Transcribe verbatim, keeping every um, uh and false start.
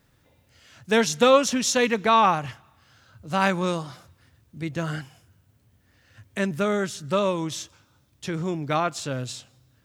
There's those who say to God, Thy will be done. And there's those to whom God says,